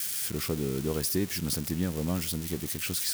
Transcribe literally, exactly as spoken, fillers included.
fait le choix de, de rester. Et puis je me sentais bien, vraiment, je sentais qu'il y avait quelque chose qui